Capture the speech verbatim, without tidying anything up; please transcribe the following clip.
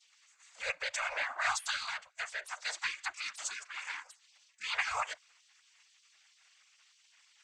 You'd be doing me a real solid if you took this back to Kansas off my hands. You know,